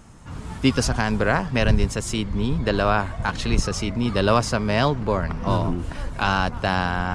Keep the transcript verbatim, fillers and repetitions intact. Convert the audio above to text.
Dito sa Canberra, meron din sa Sydney, dalawa. Actually, sa Sydney, dalawa sa Melbourne. Oh. Mm-hmm. At uh,